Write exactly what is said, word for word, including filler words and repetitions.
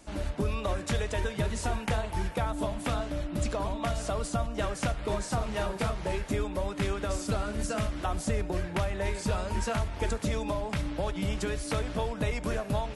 本來追女仔都有啲心得，而家彷彿唔知講乜，手心又濕個心又急，你跳舞跳到想執，男士們為你想執，繼續跳舞，我願意做水泡，你配合我。